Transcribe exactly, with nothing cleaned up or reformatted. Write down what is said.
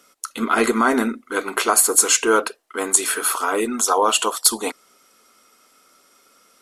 Im Allgemeinen werden Cluster zerstört, wenn sie für freien Sauerstoff zugänglich sind.